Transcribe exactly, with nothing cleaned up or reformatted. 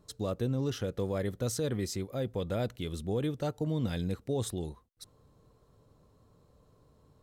сплати не лише товарів та сервісів, а й податків, зборів та комунальних послуг.